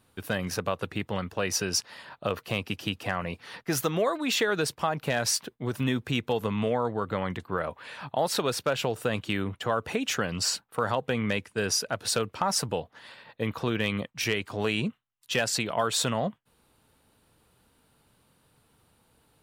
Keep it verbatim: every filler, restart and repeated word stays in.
things about the people and places of Kankakee County. Because the more we share this podcast with new people, the more we're going to grow. Also, a special thank you to our patrons for helping make this episode possible, including Jake Lee, Jesse Arsenal,